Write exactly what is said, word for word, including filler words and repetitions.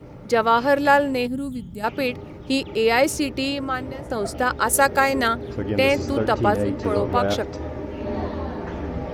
जवाहरलाल नेहरू विद्यापीठ ही AICTE मान्य संस्था आसा काय ना तें तूं तपासून पळोवपाक शकता?